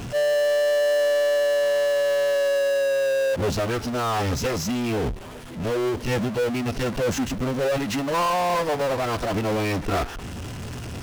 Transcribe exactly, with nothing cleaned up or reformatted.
Cruzamento na Zezinho. Não teve domínio, tentou o chute pro gol ali de novo. A bola vai na trave, não entra.